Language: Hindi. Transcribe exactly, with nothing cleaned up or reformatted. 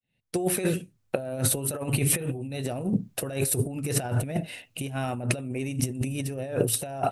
तो फिर अ, सोच रहा हूँ कि फिर घूमने जाऊं थोड़ा एक सुकून के साथ में, कि हाँ मतलब मेरी जिंदगी जो है उसका